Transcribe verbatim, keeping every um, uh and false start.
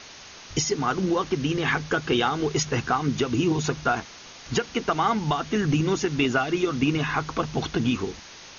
इससे मालूम हुआ कि दीन हक का क़याम व इस्तेहकाम जब ही हो सकता है जबकि तमाम बातिल दीनों से बेजारी और दीन हक पर पुख्तगी हो।